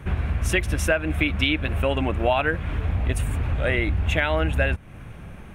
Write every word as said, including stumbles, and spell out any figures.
six to seven feet deep and fill them with water. It's a challenge that is